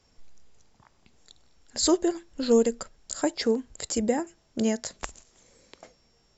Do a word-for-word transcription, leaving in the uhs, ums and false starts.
супер жорик хочу в тебя нет